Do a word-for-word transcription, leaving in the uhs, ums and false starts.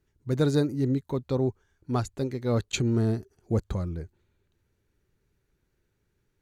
በደርዘን የሚቆጠሩ ማስጠንቀቂያዎችም ወጥተዋል።